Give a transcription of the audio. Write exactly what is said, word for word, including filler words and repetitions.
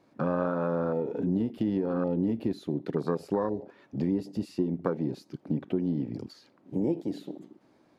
некий, некий суд разослал двести семь повесток, никто не явился. Некий суд?